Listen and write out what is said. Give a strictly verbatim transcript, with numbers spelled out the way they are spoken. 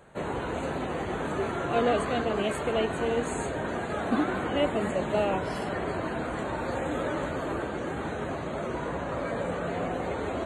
Oh no, it's going down the escalators. Heavens above.